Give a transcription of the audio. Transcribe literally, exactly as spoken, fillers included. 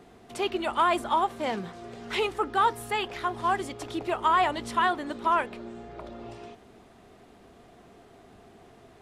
Taken your eyes off him. I mean, for God's sake, how hard is it to keep your eye on a child in the park?